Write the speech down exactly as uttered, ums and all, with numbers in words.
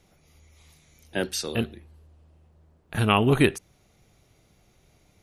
Absolutely. And, and I look at